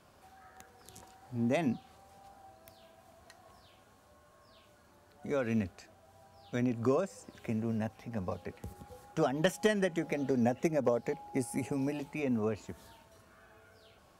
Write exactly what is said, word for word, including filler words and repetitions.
And then you are in it. When it goes, you can do nothing about it. To understand that you can do nothing about it is humility and worship.